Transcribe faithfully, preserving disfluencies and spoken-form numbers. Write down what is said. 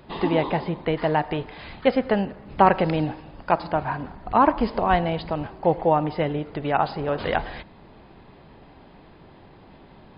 liittyviä käsitteitä läpi. Ja sitten tarkemmin katsotaan vähän arkistoaineiston kokoamiseen liittyviä asioita. Ja